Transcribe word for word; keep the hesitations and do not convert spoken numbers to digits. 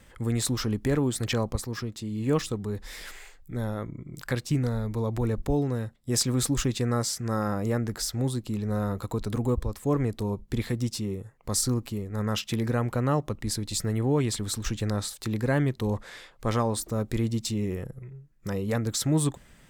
вы не слушали первую, сначала послушайте ее, чтобы э, картина была более полная. Если вы слушаете нас на Яндекс.Музыке или на какой-то другой платформе, то переходите по ссылке на наш Телеграм-канал, подписывайтесь на него. Если вы слушаете нас в Телеграме, то, пожалуйста, перейдите на Яндекс.Музыку.